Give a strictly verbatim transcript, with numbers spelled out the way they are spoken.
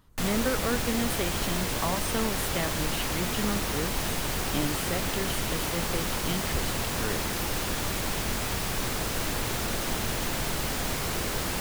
Member organizations also establish regional groups and sector-specific interest groups.